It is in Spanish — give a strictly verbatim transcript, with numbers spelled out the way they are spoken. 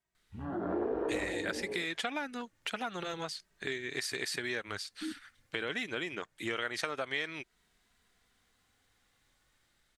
Eh, así que charlando, charlando nada más eh, ese, ese viernes. Pero lindo, lindo. Y organizando también